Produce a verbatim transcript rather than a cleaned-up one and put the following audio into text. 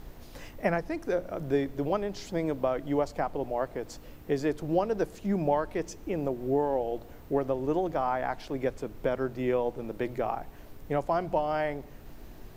And I think the, the, the one interesting thing about U S capital markets is it's one of the few markets in the world where the little guy actually gets a better deal than the big guy. You know, if I'm buying